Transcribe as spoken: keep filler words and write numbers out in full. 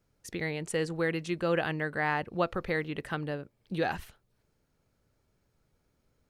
experiences. Where did you go to undergrad? What prepared you to come to U F?